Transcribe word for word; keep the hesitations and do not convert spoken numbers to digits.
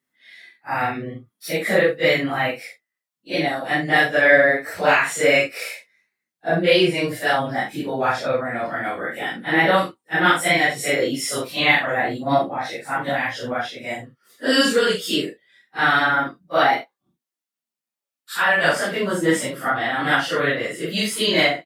Um, it could have been like, you know, another classic, amazing film that people watch over and over and over again. And I don't, I'm not saying that to say that you still can't or that you won't watch it, because I'm going to actually watch it again. It was really cute. Um, but I don't know, something was missing from it. I'm not sure what it is. If you've seen it,